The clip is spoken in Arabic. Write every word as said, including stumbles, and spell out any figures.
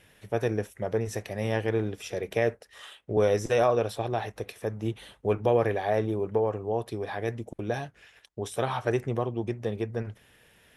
التكييفات اللي في مباني سكنية غير اللي في شركات، وازاي اقدر اصلح التكييفات دي، والباور العالي والباور الواطي والحاجات دي كلها. والصراحة فادتني برضو جدا جدا